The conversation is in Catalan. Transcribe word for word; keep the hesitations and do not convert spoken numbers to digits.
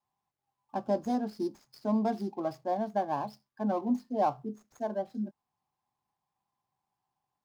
Aquests aerocists són vesícules plenes de gas que en alguns feòfits serveixen de